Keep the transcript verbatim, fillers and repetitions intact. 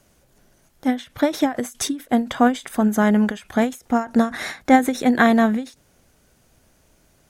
Der Sprecher ist tief enttäuscht von seinem Gesprächspartner, der sich in einer wichtigen